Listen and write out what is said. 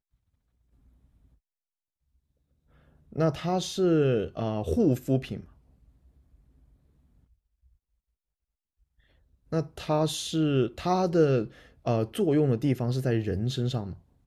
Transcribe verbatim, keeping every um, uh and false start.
那它是呃护肤品吗？那它是它的呃作用的地方是在人身上吗？